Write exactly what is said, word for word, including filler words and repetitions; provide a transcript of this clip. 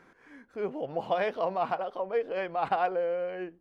คือผมบอกให้เขามาแล้วเขาไม่เคยมาเลย